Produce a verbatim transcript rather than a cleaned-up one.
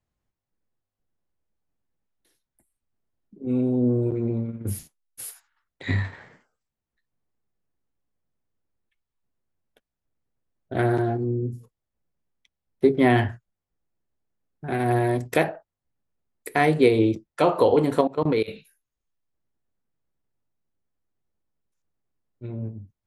Ừm, à, tiếp nha. À, cách cái gì có cổ nhưng không có miệng? Ừm,